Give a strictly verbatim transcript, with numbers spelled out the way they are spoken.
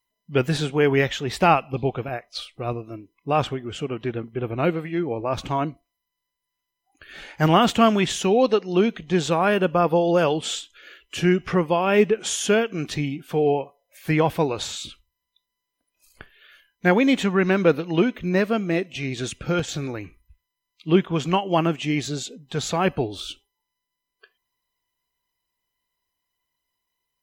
But this is where we actually start the book of Acts, rather than last week we sort of did a bit of an overview, or last time. And last time we saw that Luke desired above all else to provide certainty for Theophilus. Now we need to remember that Luke never met Jesus personally. Luke was not one of Jesus' disciples.